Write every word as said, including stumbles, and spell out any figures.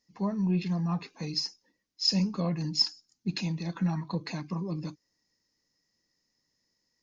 Important regional marketplace, Saint Gaudens became the economical capital of the